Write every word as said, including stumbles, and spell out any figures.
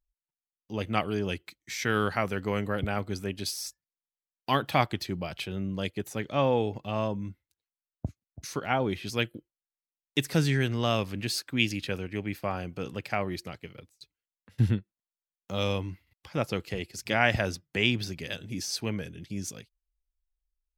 like not really like sure how they're going right now because they just aren't talking too much. And like it's like, oh, um for Aoi, she's like, it's because you're in love and just squeeze each other, you'll be fine. But like Kaori's not convinced. um but that's okay because Guy has babes again and he's swimming and he's like